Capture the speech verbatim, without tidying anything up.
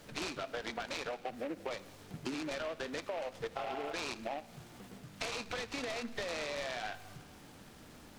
viva per rimanere o comunque linee delle cose, parleremo, e il Presidente